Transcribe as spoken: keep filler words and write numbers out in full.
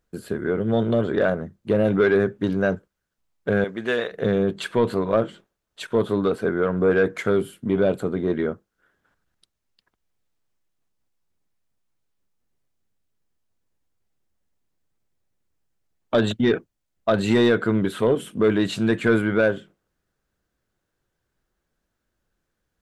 seviyorum. Onlar yani genel böyle hep bilinen. Ee, bir de e, Chipotle var. Chipotle da seviyorum. Böyle köz biber tadı geliyor. Acıya, acıya yakın bir sos. Böyle içinde köz biber.